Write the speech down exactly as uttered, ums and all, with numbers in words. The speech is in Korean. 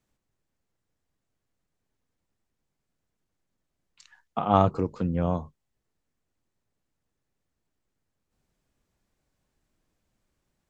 아, 그렇군요.